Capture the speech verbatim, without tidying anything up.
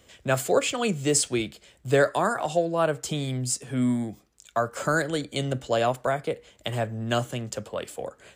Now, fortunately, this week, there aren't a whole lot of teams who are currently in the playoff bracket and have nothing to play for.